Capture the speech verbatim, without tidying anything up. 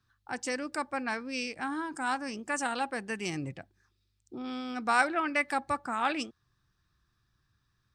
ఆ చెరువు కప్ప నవ్వి, "ఆహా! కాదు, ఇంకా చాలా పెద్దది" అందిట. హ్మ్. బావిలో ఉండే కప్ప కాళ్ళు